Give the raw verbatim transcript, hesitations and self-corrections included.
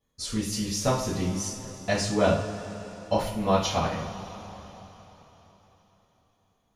receive subsidies as well, often much higher.